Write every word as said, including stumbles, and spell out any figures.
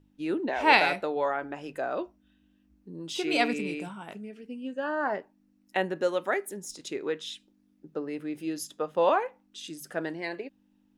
You know hey. about the war on Mexico. And give she, me everything you got. Give me everything you got. And the Bill of Rights Institute, which I believe we've used before. She's come in handy.